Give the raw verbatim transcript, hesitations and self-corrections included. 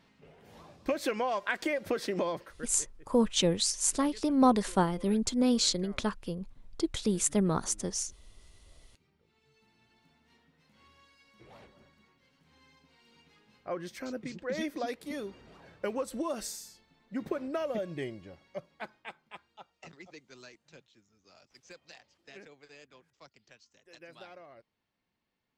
Push him off. I can't push him off. His courtiers slightly modify their intonation in clucking to please their masters. I was just trying to be brave like you. And what's worse, you put Nulla in danger. Everything the light touches is ours, except that. That over there, don't fucking touch that. That's, That's not ours.